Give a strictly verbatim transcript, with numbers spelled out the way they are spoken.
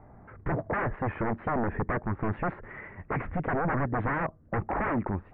Pourquoi ce chantier ne fait pas consensus? Expliquez-moi déjà en quoi il consiste.